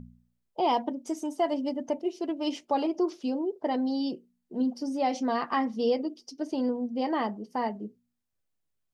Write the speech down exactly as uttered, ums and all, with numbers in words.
É, pra ser sincera, às vezes eu até prefiro ver spoiler do filme pra me, me entusiasmar a ver do que, tipo assim, não ver nada, sabe?